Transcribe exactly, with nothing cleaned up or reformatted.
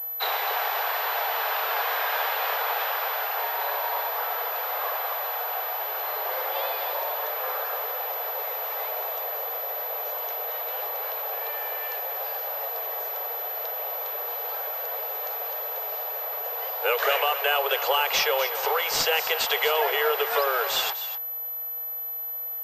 They'll come up now with the clock showing three seconds to go here in the first.